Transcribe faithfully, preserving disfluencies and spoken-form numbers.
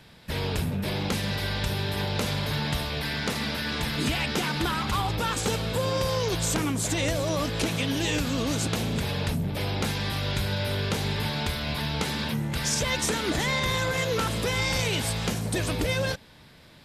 Yeah, I got my old busted boots and I'm still kicking loose. Shake some hair in my face, disappear with